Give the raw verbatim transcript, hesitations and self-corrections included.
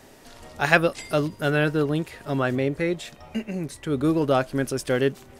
I have a, a, another link on my main page. It's to a Google Documents I started